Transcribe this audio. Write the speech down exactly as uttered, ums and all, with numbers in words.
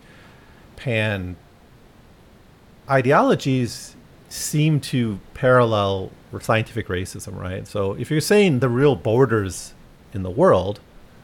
pan ideologies seem to parallel scientific racism, right? So if you're saying the real borders in the world